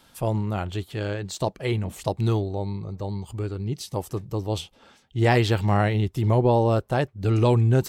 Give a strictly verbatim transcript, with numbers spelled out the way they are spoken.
Van, nou, dan zit je in stap één of stap nul, dan, dan gebeurt er niets. Of dat, dat was jij, zeg maar, in je T-Mobile uh, tijd, de lone nut